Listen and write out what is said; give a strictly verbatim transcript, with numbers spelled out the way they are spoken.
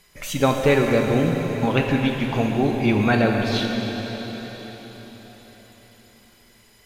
Accidentelle au Gabon, en République du Congo et au Malawi.